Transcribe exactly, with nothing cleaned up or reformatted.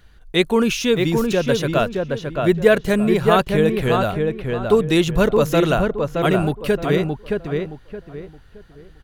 एकोणीसशे वीसच्या दशकात विद्यार्थ्यांनी हा खेळ खेळला, तो देशभर पसरला आणि मुख्यत्वे